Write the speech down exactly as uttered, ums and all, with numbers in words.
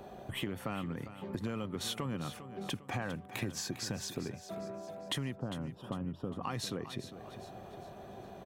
nuclear family is no longer strong enough to parent kids successfully. Too many parents find themselves isolated